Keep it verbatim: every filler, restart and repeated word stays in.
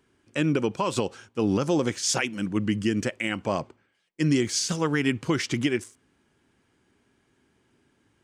end of a puzzle, the level of excitement would begin to amp up. In the accelerated push to get it